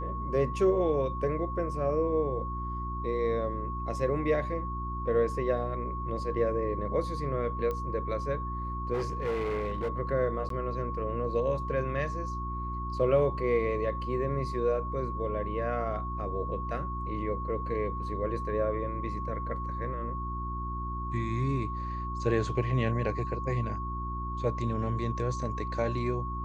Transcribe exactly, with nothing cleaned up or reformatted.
De hecho, tengo pensado eh, hacer un viaje, pero este ya no sería de negocio, sino de, pla- de placer. Entonces, eh, yo creo que más o menos entre unos dos, tres meses. Solo que de aquí de mi ciudad, pues volaría a Bogotá. Y yo creo que pues igual estaría bien visitar Cartagena, ¿no? Sí, estaría súper genial. Mira que Cartagena, o sea, tiene un ambiente bastante cálido.